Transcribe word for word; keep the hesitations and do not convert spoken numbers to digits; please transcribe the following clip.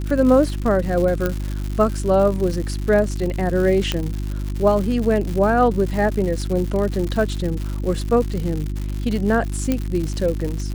For the most part, however, Buck's love was expressed in adoration. While he went wild with happiness when Thornton touched him or spoke to him, he did not seek these tokens.